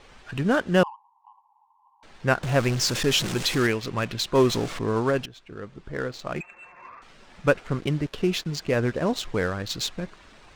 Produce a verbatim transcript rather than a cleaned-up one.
I do not know, not having sufficient materials at my disposal for a register of the parasite, but from indications gathered elsewhere I suspect